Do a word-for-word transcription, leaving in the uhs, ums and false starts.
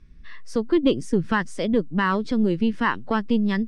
Số quyết định xử phạt sẽ được báo cho người vi phạm qua tin nhắn